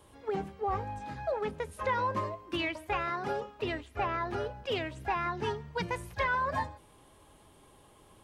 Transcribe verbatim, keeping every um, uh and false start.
With what? With a stone? Dear Sally, dear Sally, dear Sally, with a stone?